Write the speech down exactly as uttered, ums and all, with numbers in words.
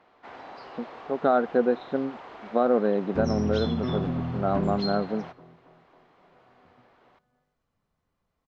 Çok arkadaşım var oraya giden. Onların da tabii fikrini almam lazım.